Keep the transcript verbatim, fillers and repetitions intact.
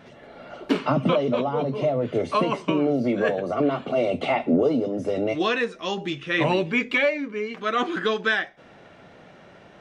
I played a lot of characters, sixty oh, movie shit. roles. I'm not playing Cat Williams in there. What is O B K B? O B K B. But I'm gonna go back.